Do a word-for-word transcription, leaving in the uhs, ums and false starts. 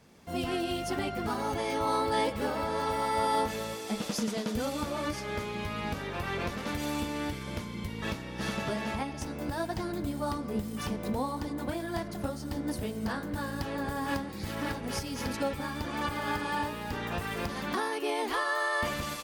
Me to make them all, they won't let go. X's and O's. Well, I had some lover down in New Orleans, kept them warm in the winter, left her frozen in the spring. My mind, how the seasons go by. I get high.